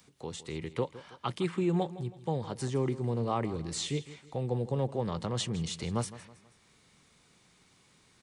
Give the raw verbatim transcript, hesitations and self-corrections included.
こうしていると、秋冬も日本初上陸ものがあるようですし、今後もこのコーナー楽しみにしています。